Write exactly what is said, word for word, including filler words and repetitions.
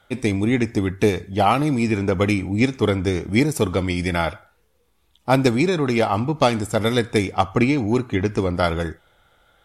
முறியடித்துவிட்டு யானை மீதிருந்தபடி உயிர் துறந்து வீர சொர்க்கம் எய்தினார். அந்த வீரருடைய அம்பு பாய்ந்த சடலத்தை அப்படியே ஊருக்கு எடுத்து வந்தார்கள்.